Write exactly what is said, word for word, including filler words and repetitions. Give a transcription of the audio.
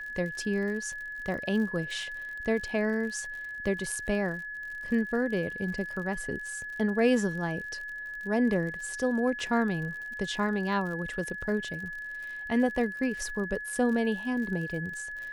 their tears, their anguish, their terrors, their despair, converted into caresses and rays of light, rendered still more charming the charming hour which was approaching, and that their griefs were but so many handmaidens,